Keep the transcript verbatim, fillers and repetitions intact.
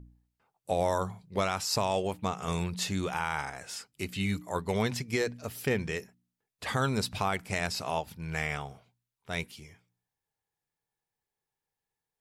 or what I saw with my own two eyes. If you are going to get offended, turn this podcast off now. Thank you.